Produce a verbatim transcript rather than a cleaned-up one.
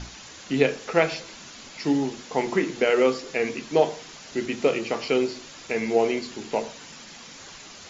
He had crashed through concrete barriers and ignored repeated instructions and warnings to stop.